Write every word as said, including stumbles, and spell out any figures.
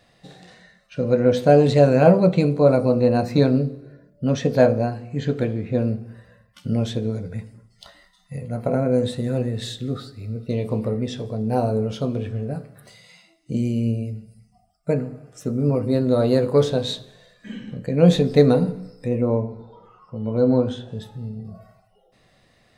Sobre los tales ya de largo tiempo la condenación no se tarda y su perdición no se duerme. Eh, la palabra del Señor es luz y no tiene compromiso con nada de los hombres, ¿verdad? Y bueno, estuvimos viendo ayer cosas, aunque no es el tema, pero como lo hemos